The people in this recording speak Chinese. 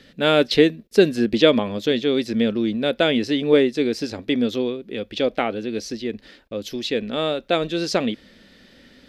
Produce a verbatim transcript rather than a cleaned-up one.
那前阵子比较忙，所以就一直没有录音。那当然也是因为这个市场并没有说有比较大的这个事件呃出现。那当然就是上礼